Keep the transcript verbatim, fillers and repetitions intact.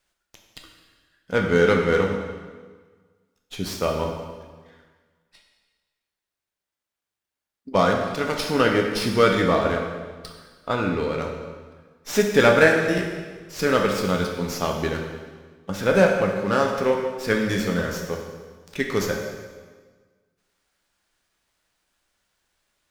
È vero, è vero. Ci stava. Vai, te ne faccio una che ci può arrivare. Allora, se te la prendi, sei una persona responsabile, ma se la dai a qualcun altro, sei un disonesto. Che cos'è?